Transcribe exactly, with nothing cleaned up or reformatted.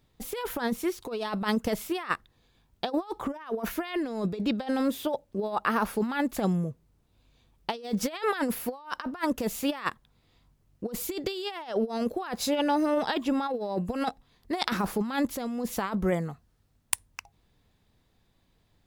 San Francisco ya bankɛse a ɛwɔ kura a wɔfrɛ no bedi benom so wɔ ahafomantam mu. Ɛyɛ Germanfoɔ abankɛse a wɔsi de yɛ wɔn ko akyere no ho adwuma wɔ bono ne ahafomantam mu saa bre no.